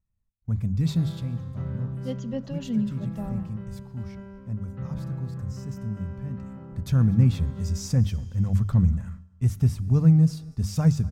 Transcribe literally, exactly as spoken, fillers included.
When conditions change without notice, Я тебе тоже не хватало. Is crucial, and with obstacles consistently impending, determination is essential in overcoming them. It's this willingness, decisive